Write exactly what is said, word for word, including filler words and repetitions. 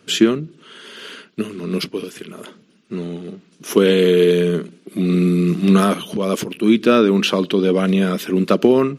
No, no, no os puedo decir nada. No, fue un, una jugada fortuita de un salto de Bania a hacer un tapón.